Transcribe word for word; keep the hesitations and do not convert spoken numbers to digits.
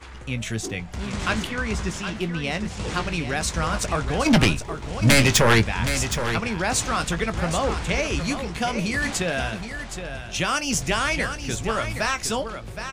Interesting. I'm curious to see in the end how many restaurants are going to be mandatory. Mandatory. How many restaurants are going to promote? Hey, you can come here to Johnny's Diner because we're a vax only.